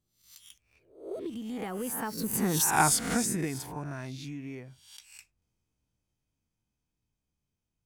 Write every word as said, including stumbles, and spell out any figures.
Who be the leader wey serve two terms as president for Nigeria?